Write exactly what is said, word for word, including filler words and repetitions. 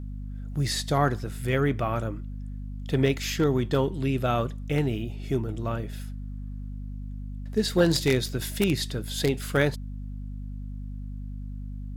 We start at the very bottom to make sure we don't leave out any human life. This Wednesday is the feast of Saint Francis.